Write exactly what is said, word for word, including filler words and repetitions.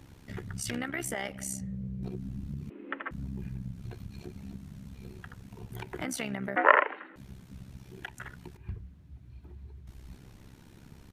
String number six, and string number